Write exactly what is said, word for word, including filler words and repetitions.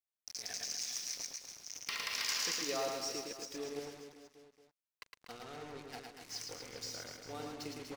Pick the odds and see if it's doable. Um, we kind of export here. Start one, two, three, four.